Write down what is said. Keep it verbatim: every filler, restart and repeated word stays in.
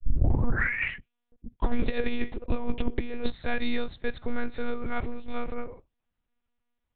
Com ja he dit, la utopia necessària i els fets comencen a donar-nos la raó.